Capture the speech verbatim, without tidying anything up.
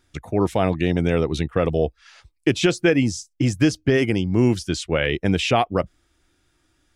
a quarterfinal game in there that was incredible. It's just that he's he's this big and he moves this way, and the shot rep